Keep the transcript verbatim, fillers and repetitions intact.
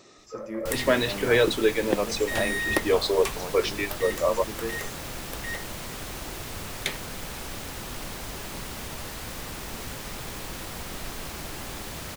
Ich meine, ich gehöre ja zu der Generation eigentlich, die auch sowas verstehen sollte, aber...